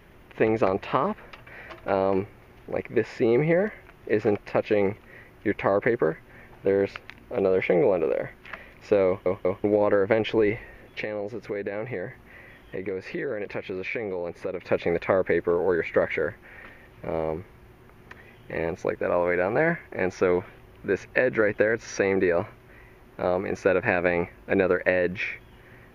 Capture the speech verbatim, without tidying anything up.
things on top, um, like this seam here isn't touching your tar paper, there's another shingle under there. So water eventually channels its way down here. It goes here and it touches a shingle instead of touching the tar paper or your structure. Um, and it's like that all the way down there. And so this edge right there, it's the same deal. Um, instead of having another edge